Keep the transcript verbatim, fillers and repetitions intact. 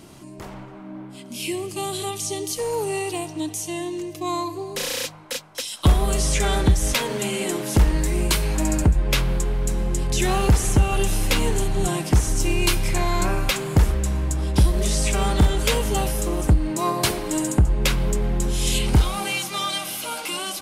You got hopped into it at my tempo, always trying to send me up for rehab. Drugs started feeling like a sticker. I'm just trying to live life for the moment.